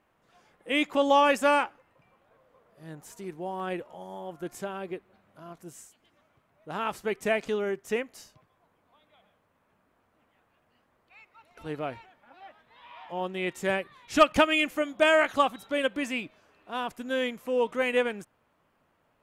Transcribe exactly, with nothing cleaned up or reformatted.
Equaliser. And steered wide of the target after the half-spectacular attempt. Clevo on the attack. Shot coming in from Barraclough. It's been a busy afternoon for Grant Evans.